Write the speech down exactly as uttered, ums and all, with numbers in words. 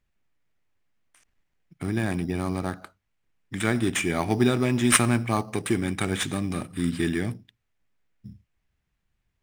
Öyle yani genel olarak güzel geçiyor ya. Hobiler bence insanı hep rahatlatıyor. Mental açıdan da iyi geliyor.